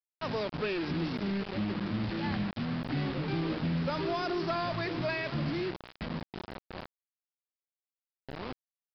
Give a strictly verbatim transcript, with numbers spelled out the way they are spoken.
Never a friend is needed. Someone who's always glad for me.